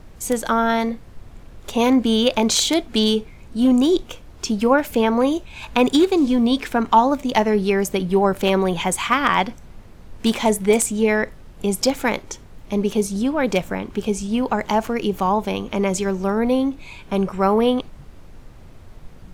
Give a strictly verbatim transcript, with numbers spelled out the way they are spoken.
is on can be and should be unique to your family, and even unique from all of the other years that your family has had, because this year is different, and because you are different, because you are ever evolving. And as you're learning and growing,